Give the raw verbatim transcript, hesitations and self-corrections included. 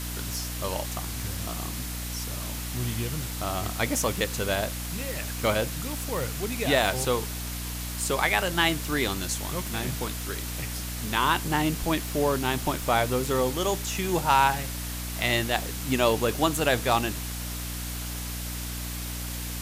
of all time. Um, so what are you giving it? Uh, I guess I'll get to that. Yeah. Go ahead. Go for it. What do you got? Yeah. Cole? So, so I got a nine point three on this one. Okay. nine point three. Not nine point four, nine point five. Those are a little too high, and that, you know, like ones that I've gone in.